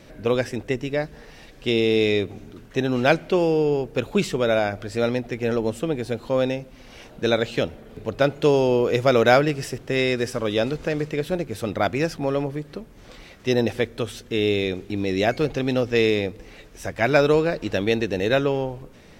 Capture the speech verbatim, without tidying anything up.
Drogas sintéticas que tienen un alto perjuicio para principalmente quienes lo consumen, que son jóvenes de la región. Por tanto, es valorable que se esté desarrollando estas investigaciones, que son rápidas, como lo hemos visto, tienen efectos eh, inmediatos en términos de sacar la droga y también detener a los